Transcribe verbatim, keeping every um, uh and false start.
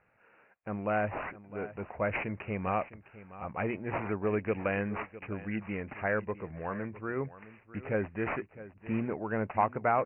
unless the, the question came up. Um, I think this is a really good lens to read the entire Book of Mormon through, because this theme that we're going to talk about